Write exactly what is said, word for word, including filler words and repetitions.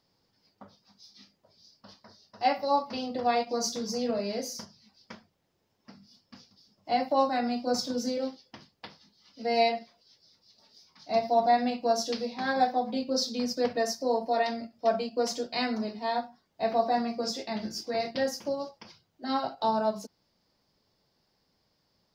f of t into y equals to zero is f of m equals to zero, where f of m equals to, we have f of d equals to d square plus four. For m, for d equals to m, we'll have f of m equals to m square plus four. Now our observation.